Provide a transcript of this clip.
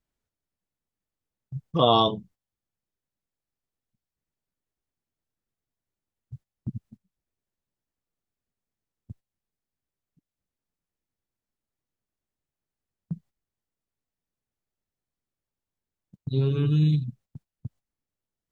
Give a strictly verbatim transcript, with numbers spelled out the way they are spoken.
ทองอืม